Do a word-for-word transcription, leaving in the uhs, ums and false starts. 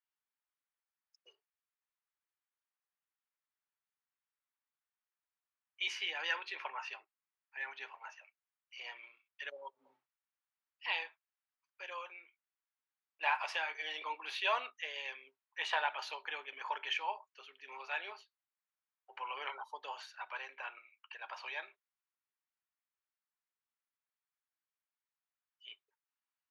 Y sí, había mucha información, había mucha información. Em, pero, eh, pero, en la, o sea, en conclusión, em, ella la pasó creo que mejor que yo estos últimos dos años, o por lo menos las fotos aparentan que la pasó bien. Sí.